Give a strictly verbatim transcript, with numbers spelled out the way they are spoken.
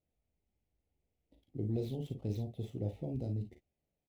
Le blason se présente sous la forme d'un écu.